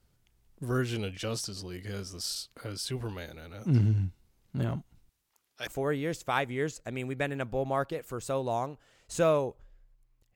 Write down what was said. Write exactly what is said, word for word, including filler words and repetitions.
version of Justice League has this has Superman in it. Mm-hmm. Yeah. Like four years, five years. I mean, we've been in a bull market for so long. So